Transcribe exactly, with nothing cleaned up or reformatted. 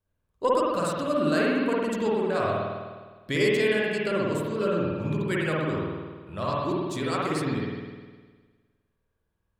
ఒక customer line పట్టించుకోకుండా pay చేయడానికి తన వస్తువులను ముందుకు పెట్టినప్పుడు నాకు చిరాకేసింది.